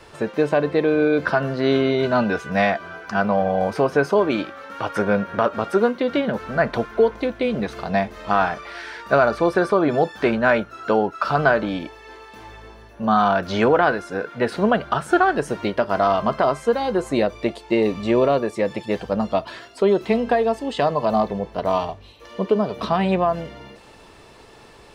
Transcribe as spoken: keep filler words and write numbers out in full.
設定されてる感じなんですね。あの創生装備抜群、抜群って言っていいの？何？特攻って言っていいんですかね。はい。だから創生装備持っていないとかなり、まあ、ジオラーデス。で、その前にアスラーデスっていたから、またアスラーデスやってきて、ジオラーデスやってきてとか、なんか、そういう展開が少しあるのかなと思ったら、本当なんか簡易版